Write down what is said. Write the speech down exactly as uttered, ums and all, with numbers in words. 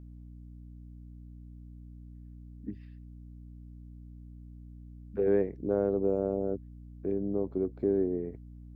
Bebé, la verdad, eh, no creo que